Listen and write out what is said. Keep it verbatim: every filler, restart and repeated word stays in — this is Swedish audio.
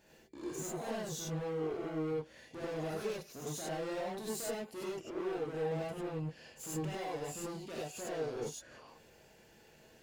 få chansen att göra rätt för sig. Jag har inte sagt ett ord om att hon får dra och fika för oss.